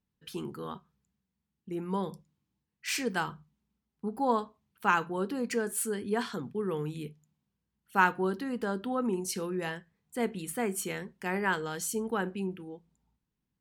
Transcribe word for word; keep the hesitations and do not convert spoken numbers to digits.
品格。林梦：是的，不过法国队这次也很不容易。法国队的多名球员在比赛前感染了新冠病毒。